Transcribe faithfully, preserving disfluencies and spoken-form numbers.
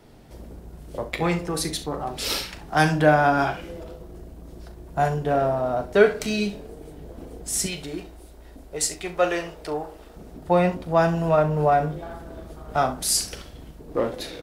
Okay. zero point two six four amps. And uh, and uh, thirty C D is equivalent to zero point one one one amps. Right.